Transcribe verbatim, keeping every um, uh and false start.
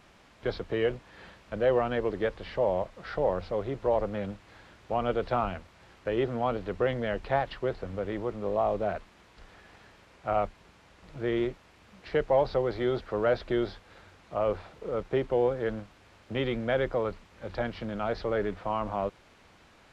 disappeared, and they were unable to get to shore, shore, so he brought them in one at a time. They even wanted to bring their catch with them, but he wouldn't allow that. Uh, the ship also was used for rescues of uh, people in needing medical at attention in isolated farmhouses.